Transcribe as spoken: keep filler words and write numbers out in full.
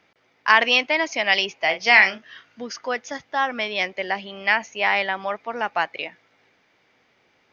Ardiente nacionalista, Yang buscó exaltar mediante la gimnasia el amor por la patria.